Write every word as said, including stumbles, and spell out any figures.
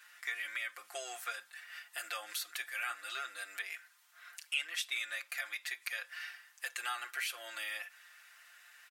är mer begåvad än de som tycker annorlunda än vi. Innerst inne kan vi tycka att en annan person är